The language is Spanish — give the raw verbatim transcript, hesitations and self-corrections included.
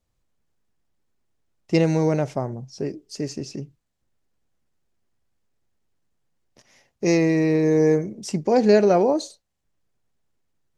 Tiene muy buena fama, sí, sí, sí, sí. Eh, si puedes leer la voz,